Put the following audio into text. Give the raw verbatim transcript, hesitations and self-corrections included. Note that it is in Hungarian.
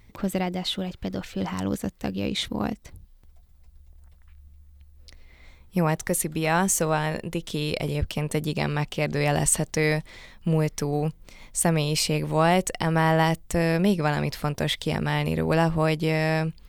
hozzá ráadásul egy pedofil hálózat tagja is volt. Jó, hát köszi, Bia. Szóval Diki egyébként egy igen megkérdőjelezhető múltú személyiség volt. Emellett még valamit fontos kiemelni róla, hogy